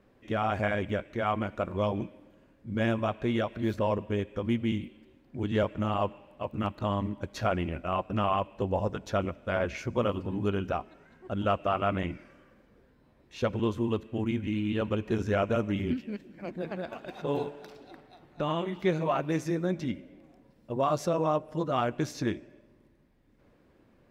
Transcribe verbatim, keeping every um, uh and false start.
क्या है या क्या मैं कर रहा हूँ। मैं वाकई अपने तौर पे कभी भी मुझे अपना आप अपना काम अच्छा नहीं लगता, अपना आप तो बहुत अच्छा लगता है। शुक्र अल्हम्दुलिल्लाह, अल्लाह ताला ने शक्ल सूरत पूरी दी या बल्कि ज़्यादा दी। तो काम के हवाले से ना जी, वाह साहब आप खुद आर्टिस्ट से